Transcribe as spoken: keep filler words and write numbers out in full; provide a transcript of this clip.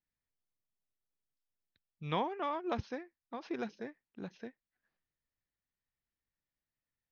No, no, la sé. No, sí la sé, la sé.